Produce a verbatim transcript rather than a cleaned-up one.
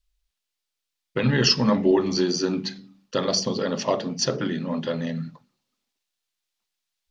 Wenn wir schon am Bodensee sind, dann lasst uns eine Fahrt im Zeppelin unternehmen.